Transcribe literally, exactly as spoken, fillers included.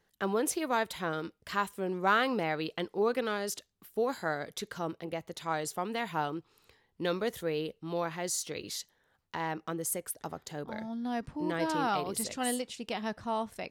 And once he arrived home, Catherine rang Mary and organised for her to come and get the tires from their home, number three, Moorhouse Street, um, on the sixth of October. Oh no, poor girl. Just trying to literally get her car fixed.